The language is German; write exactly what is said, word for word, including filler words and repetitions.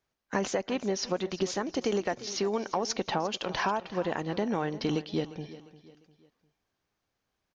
Als Ergebnis wurde die gesamte Delegation ausgetauscht und Hart wurde einer der neuen Delegierten.